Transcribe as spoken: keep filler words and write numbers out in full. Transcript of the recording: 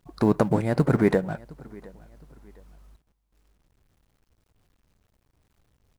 waktu tempuhnya itu berbeda, Mak.